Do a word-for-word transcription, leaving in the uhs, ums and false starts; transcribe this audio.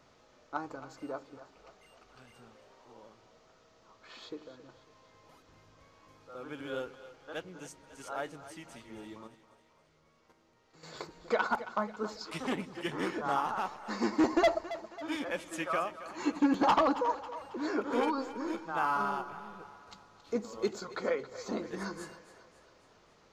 Alter, was geht ab hier? Alter, boah. Shit, Alter. Da wird wieder retten, das, das Item zieht sich wieder jemand. Fuck, das Na. F C K? Lauter? Who's? Na. It's, it's okay.